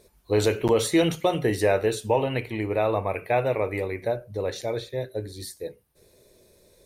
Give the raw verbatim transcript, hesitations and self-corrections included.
Les actuacions plantejades volen equilibrar la marcada radialitat de la xarxa existent.